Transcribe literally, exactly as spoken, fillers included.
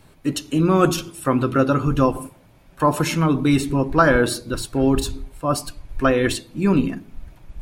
It emerged from the brotherhood of professional baseball players, the sport's first players' union.